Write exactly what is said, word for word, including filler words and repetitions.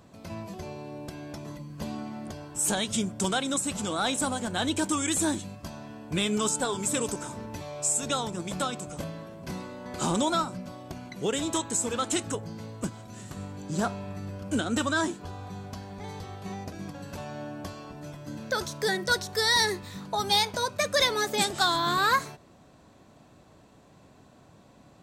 最近隣の席の相沢が何かとうるさい。面の下を見せろとか、素顔が見たいとか。あのな、俺にとってそれは結構、いや、なんでもない。トキくん、トキくん、お面取ってくれませんか？